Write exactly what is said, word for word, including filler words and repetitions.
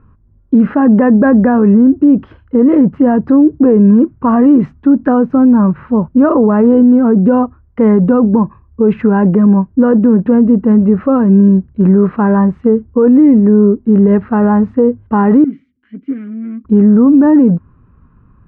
Ìfagagbága Olympic, eléyìí tí a tún ń pè ní Paris two thousand four, yóò wáyé ní ọjọ́ kẹẹ̀ẹ́dọ́gbọ̀n oṣù Agẹmọ lọ́dún twenty twenty-four ní ìlú Faransé, olú-ìlú ilẹ̀ Faransé, Paris àti àwọn ìlú mẹ́rìndínlógún.